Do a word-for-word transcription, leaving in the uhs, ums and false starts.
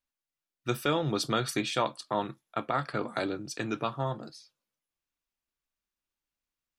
The film was mostly shot on Abaco Islands in the Bahamas.